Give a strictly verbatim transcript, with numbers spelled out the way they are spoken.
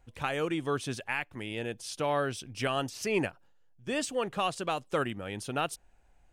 Coyote versus Acme, and it stars John Cena. This one costs about thirty million dollars, so not